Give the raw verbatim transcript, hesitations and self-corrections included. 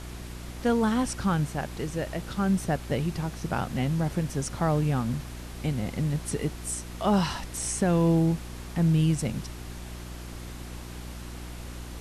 The last concept is a, a concept that he talks about and references Carl Jung in it, and it's it's oh, it's so amazing.